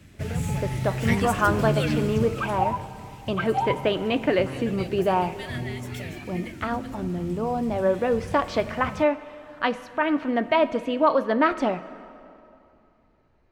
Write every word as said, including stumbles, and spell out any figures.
The stockings were hung by the chimney with care, in hopes that Saint Nicholas soon would be there. When out on the lawn there arose such a clatter, I sprang from the bed to see what was the matter.